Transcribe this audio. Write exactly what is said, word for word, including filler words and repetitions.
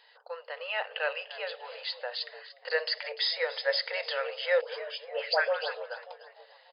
Contenia relíquies budistes, transcripcions d'escrits religiosos i missals de Buda.